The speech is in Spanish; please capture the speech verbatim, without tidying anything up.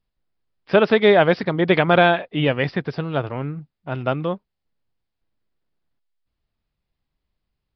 Solo sé que a veces cambié de cámara y a veces te sale un ladrón andando.